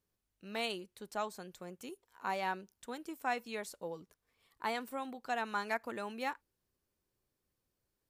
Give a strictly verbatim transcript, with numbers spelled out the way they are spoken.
May two thousand twenty. I am twenty-five years old. I am from Bucaramanga, Colombia.